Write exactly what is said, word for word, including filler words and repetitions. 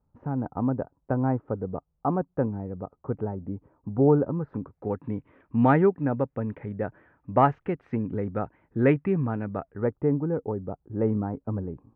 ꯃꯁꯥꯟꯅ ꯑꯃꯗ ꯇꯉꯥꯏꯐꯗꯕ ꯑꯃꯠꯇ ꯉꯥꯏꯔꯕ ꯈꯨꯠꯂꯥꯏꯗꯤ ꯕꯣꯜ ꯑꯃꯁꯨꯡ ꯀꯣꯔꯠꯅꯤ꯫ ꯃꯥꯌꯣꯛꯅꯕ ꯄꯟꯈꯩꯗ ꯕꯥꯁꯀꯦꯠꯁꯤꯡ ꯂꯩꯕ ꯂꯩꯇꯦꯝ ꯃꯥꯟꯅꯕ ꯔꯦꯛꯇꯦꯡꯒꯨꯂꯔ ꯑꯣꯏꯕ ꯂꯩꯃꯥꯏ ꯑꯃ ꯂꯩ꯫